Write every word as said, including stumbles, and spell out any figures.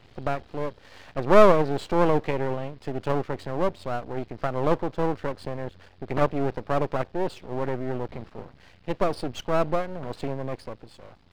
the backflip, as well as a store locator link to the Total Truck Center website where you can find a local Total Truck Centers who can help you with a product like this or whatever you're looking for. Hit that subscribe button and we'll see you in the next episode.